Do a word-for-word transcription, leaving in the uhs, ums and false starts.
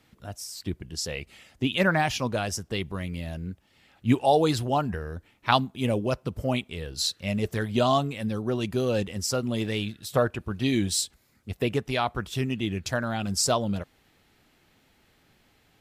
that's stupid to say. The international guys that they bring in, you always wonder how, you know, what the point is. And if they're young and they're really good and suddenly they start to produce, if they get the opportunity to turn around and sell them at a